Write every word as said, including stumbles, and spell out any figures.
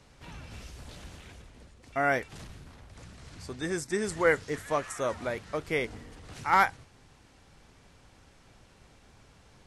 All right. So this is this is where it fucks up. Like, okay, I